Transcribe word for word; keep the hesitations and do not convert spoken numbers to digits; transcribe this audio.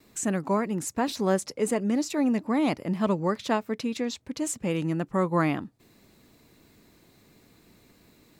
Center gardening specialist is administering the grant and held a workshop for teachers participating in the program.